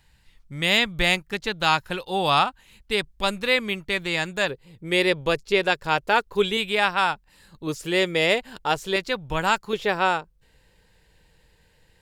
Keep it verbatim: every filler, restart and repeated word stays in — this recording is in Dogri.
में बैंक च दाखल होआ ते पंदरें मिंटें दे अंदर मेरे बच्चे दा खाता खु'ल्ली गेआ हा। उसलै में असलै च बड़ा खुश हा।